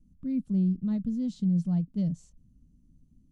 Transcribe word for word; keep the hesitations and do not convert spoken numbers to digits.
Briefly, my position is like this.